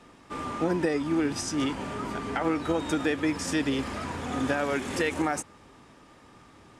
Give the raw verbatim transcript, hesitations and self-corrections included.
One day you will see, I will go to the big city and I will take my